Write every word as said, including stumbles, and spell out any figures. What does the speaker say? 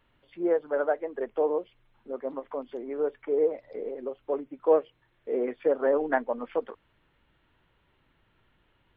Sí es verdad que entre todos lo que hemos conseguido es que eh, los políticos eh, se reúnan con nosotros.